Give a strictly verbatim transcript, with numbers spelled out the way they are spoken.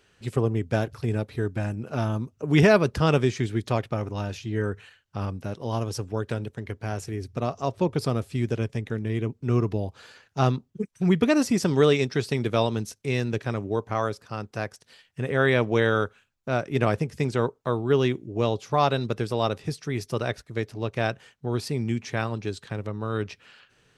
Thank you for letting me bat clean up here, Ben. Um, we have a ton of issues we've talked about over the last year um, that a lot of us have worked on different capacities, but I'll, I'll focus on a few that I think are nat- notable. Um, we've begun to see some really interesting developments in the kind of war powers context, an area where Uh, you know, I think things are are really well trodden, but there's a lot of history still to excavate, to look at, where we're seeing new challenges kind of emerge.